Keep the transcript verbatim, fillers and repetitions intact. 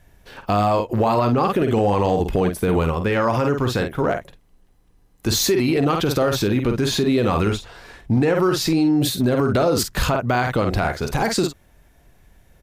Uh, while I'm not going to go on all the points they went on, they are one hundred percent correct. The city, and not just our city, but this city and others, never seems, never does cut back on taxes. Taxes